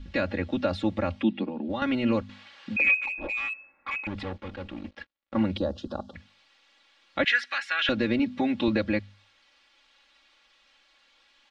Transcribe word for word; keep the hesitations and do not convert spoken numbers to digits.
a trecut asupra tuturor oamenilor, nu ți-au păcătuit. Am încheiat citatul. Acest pasaj a devenit punctul de plecare